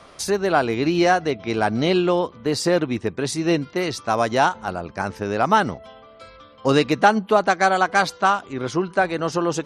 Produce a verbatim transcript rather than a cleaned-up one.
de la alegría de que el anhelo de ser vicepresidente estaba ya al alcance de la mano, o de que tanto atacar a la casta y resulta que no solo se